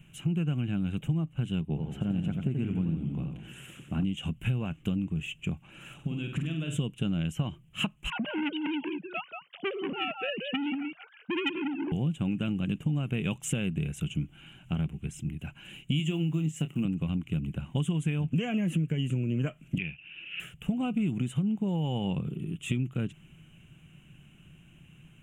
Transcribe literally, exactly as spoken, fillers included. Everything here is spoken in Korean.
상대당을 향해서 통합하자고 어, 사랑의 짝대기를 보내는 거 많이 접해왔던 것이죠. 오늘 그냥 갈 수 없잖아요서 합 정당 간의 통합의 역사에 대해서 좀 알아보겠습니다. 이종근 시사평론가와 함께합니다. 어서 오세요. 네, 안녕하십니까, 이종근입니다. 예, 통합이 우리 선거 지금까지